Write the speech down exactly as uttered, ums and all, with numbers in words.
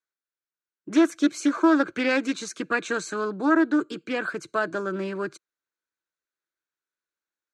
Детский психолог периодически почесывал бороду, и перхоть падала на его тело.